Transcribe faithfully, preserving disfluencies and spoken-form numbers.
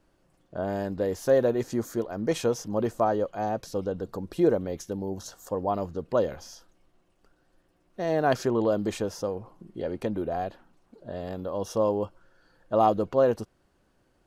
And they say that if you feel ambitious, modify your app so that the computer makes the moves for one of the players. And I feel a little ambitious, so yeah, we can do that. And also allow the player to